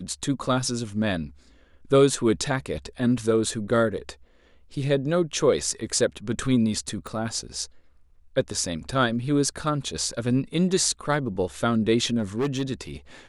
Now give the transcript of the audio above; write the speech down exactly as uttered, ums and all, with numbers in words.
two classes of men, those who attack it and those who guard it. He had no choice except between these two classes. At the same time, he was conscious of an indescribable foundation of rigidity